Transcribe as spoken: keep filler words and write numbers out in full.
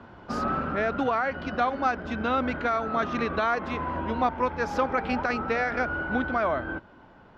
é, do ar, que dá uma dinâmica, uma agilidade e uma proteção para quem está em terra muito maior.